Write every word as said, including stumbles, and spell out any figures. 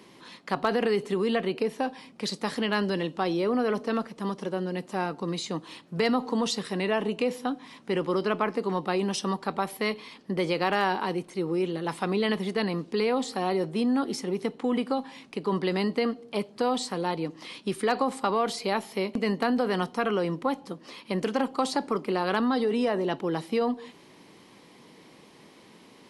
capaz de redistribuir la riqueza que se está generando en el país. Es uno de los temas que estamos tratando en esta comisión. Vemos cómo se genera riqueza, pero por otra parte, como país, no somos capaces de llegar a, a distribuirla. Las familias necesitan empleo, salarios dignos y servicios públicos que complementen estos salarios. Y flaco favor se hace intentando denostar los impuestos, entre otras cosas porque la gran mayoría de la población